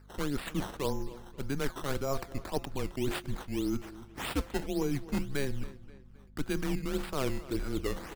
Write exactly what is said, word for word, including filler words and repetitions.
playing a Swiss song, and then I cried out at the top of my voice these words, "Ship ahoy, good men!" But they made no sign that they heard us.